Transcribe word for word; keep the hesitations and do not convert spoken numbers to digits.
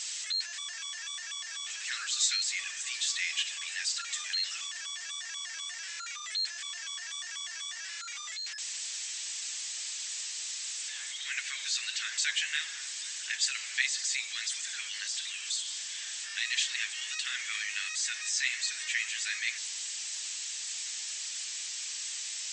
Counters associated with each stage can be nested to any loop. We're going to focus on the time section now. I've set up a basic sequence with a couple nested loops. I initially have all the time value knobs set the same so the changes I make